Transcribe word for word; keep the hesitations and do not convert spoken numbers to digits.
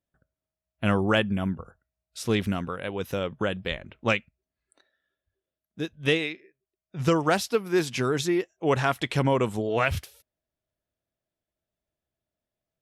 and a red number, sleeve number with a red band. Like, they, the rest of this jersey would have to come out of left